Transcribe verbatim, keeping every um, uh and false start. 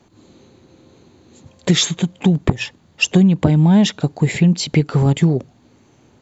ты что то тупишь что не поймаешь какой фильм тебе говорю